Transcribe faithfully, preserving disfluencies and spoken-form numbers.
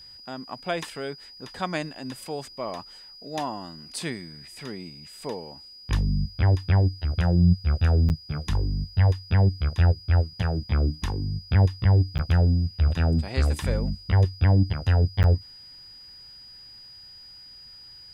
Um, I'll play through. It'll come in in the fourth bar. One, two, three, four. So here's the fill.